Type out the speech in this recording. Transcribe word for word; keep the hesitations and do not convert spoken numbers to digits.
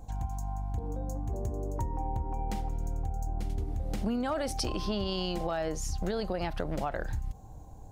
We noticed he was really going after water.